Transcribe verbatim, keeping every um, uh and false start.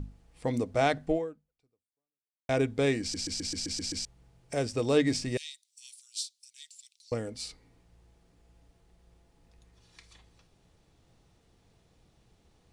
from the backboard to the padded base, as the Legacy eight offers an eight foot clearance.